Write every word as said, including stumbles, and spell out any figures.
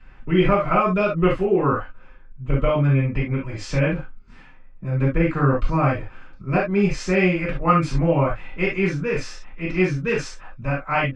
"We have had that before," the bellman indignantly said. And the baker replied, "Let me say it once more. It is this, it is this, that I